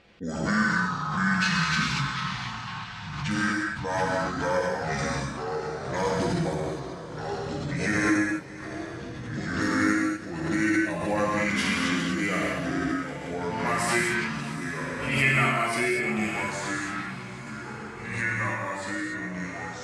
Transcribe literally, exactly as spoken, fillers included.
Ihe na-amasị